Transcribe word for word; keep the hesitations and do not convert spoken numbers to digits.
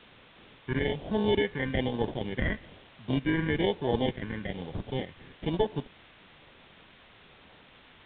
항의를 갖는다는 것이 아니라 믿음으로 구원을 갖는다는 것이고, 좀 더